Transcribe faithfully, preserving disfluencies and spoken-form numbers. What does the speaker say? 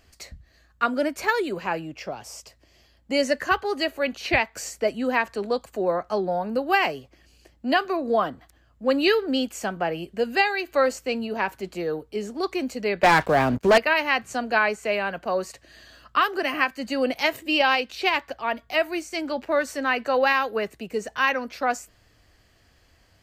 I'm going to tell you how you trust. There's a couple different checks that you have to look for along the way. Number one, when you meet somebody, the very first thing you have to do is look into their background. Like I had some guy say on a post, I'm going to have to do an F B I check on every single person I go out with because I don't trust